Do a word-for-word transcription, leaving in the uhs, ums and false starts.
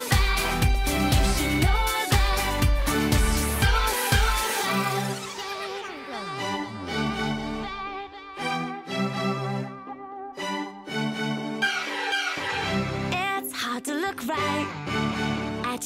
To look right